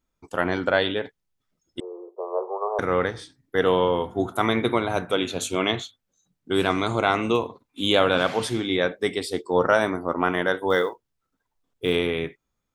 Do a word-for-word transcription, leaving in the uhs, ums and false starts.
mostrar en el tráiler y tenga algunos errores, pero justamente con las actualizaciones lo irán mejorando y habrá la posibilidad de que se corra de mejor manera el juego. Eh,